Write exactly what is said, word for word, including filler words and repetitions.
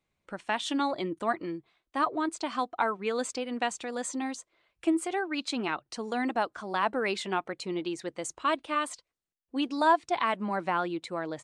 Professional in Thornton that wants to help our real estate investor listeners, consider reaching out to learn about collaboration opportunities with this podcast. We'd love to add more value to our listeners.